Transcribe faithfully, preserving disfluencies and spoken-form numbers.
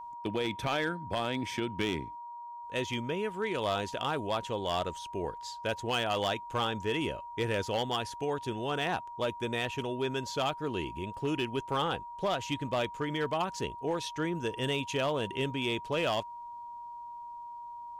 The way tire buying should be. As you may have realized, I watch a lot of sports. That's why I like Prime Video. It has all my sports in one app, like the National Women's Soccer League, included with Prime. Plus, you can buy Premier Boxing or stream the N H L and N B A playoffs